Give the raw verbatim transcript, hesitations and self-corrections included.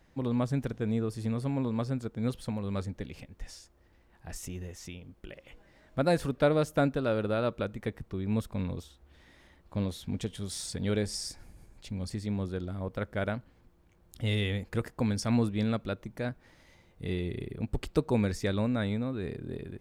Somos los más entretenidos, y si no somos los más entretenidos, pues somos los más inteligentes. Así de simple. Van a disfrutar bastante, la verdad, la plática que tuvimos con los, con los muchachos, señores chingosísimos de La Otra Cara. Eh, creo que comenzamos bien la plática, eh, un poquito comercialona, ¿no? De, de,